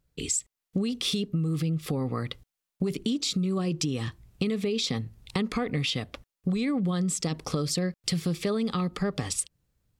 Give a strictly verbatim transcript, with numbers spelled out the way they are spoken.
We keep moving forward. With each new idea, innovation, and partnership, we're one step closer to fulfilling our purpose